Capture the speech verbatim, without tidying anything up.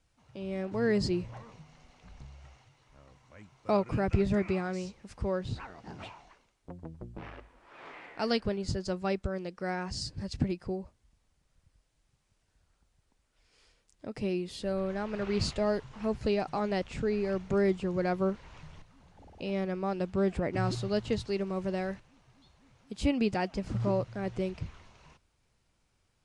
And where is he? Oh crap, he's right behind me, of course. I like when he says a viper in the grass. That's pretty cool. Okay, so now I'm going to restart, hopefully on that tree or bridge or whatever. And I'm on the bridge right now, so let's just lead him over there. It shouldn't be that difficult, I think.